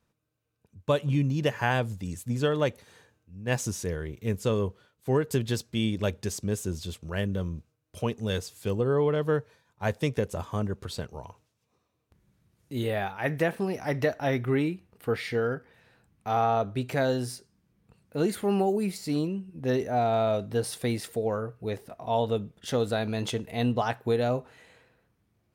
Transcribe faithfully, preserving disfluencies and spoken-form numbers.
but you need to have these. These are like necessary. And so for it to just be like dismissed as just random pointless filler or whatever, I think that's a hundred percent wrong. Yeah, I definitely, I, de- I agree for sure. Uh, because at least from what we've seen, the uh, this phase four with all the shows I mentioned and Black Widow,